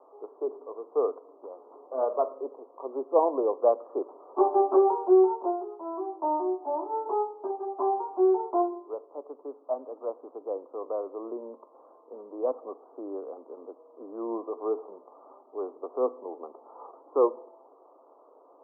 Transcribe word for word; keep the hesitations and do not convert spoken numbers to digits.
the fifth of a third. Yes. Uh, but it consists only of that fifth. Repetitive and aggressive again, so there is a link in the atmosphere and in the use of rhythm with the first movement. So